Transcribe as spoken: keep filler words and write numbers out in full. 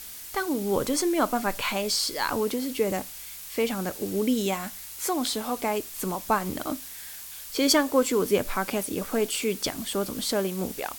但我就是没有办法开始啊，我就是觉得非常的无力呀、啊，这种时候该怎么办呢？其实像过去我自己的 podcast 也会去讲说怎么设立目标，